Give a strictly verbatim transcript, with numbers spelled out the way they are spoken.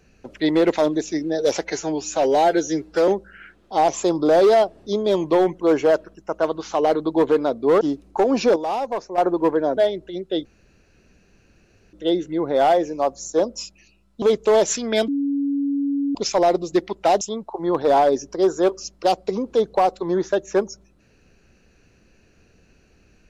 Primeiro, falando desse, né, dessa questão dos salários, então, a Assembleia emendou um projeto que tratava do salário do governador, que congelava o salário do governador em trinta e três mil reais e novecentos, e eleitou essa emenda o salário dos deputados cinco mil reais e trezentos para trinta e quatro mil e setecentos.